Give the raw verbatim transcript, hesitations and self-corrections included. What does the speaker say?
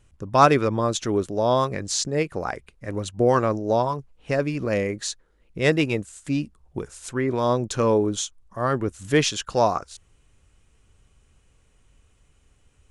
The body of the monster was long and snake-like and was borne on long, heavy legs, ending in feet with three long toes, armed with vicious claws.